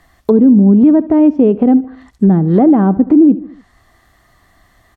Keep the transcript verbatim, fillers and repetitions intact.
ഒരു മൂല്യവത്തായ ശേഖരം നല്ല ലാഭത്തിന് വിറ്റ്